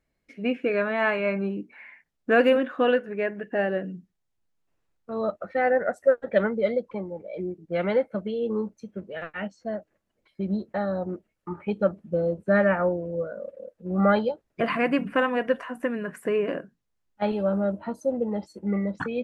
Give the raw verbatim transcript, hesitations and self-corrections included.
شريف يا جماعة يعني. ده جميل خالص بجد فعلا. هو فعلا اصلا كمان بيقولك ان ال- الجمال الطبيعي ان انت تبقي عايشه في بيئه محيطه بزرع و... وميه. الحاجات دي فعلا بجد بتحسن من النفسية. ايوه، ما بتحسن بالنفس... من نفسيه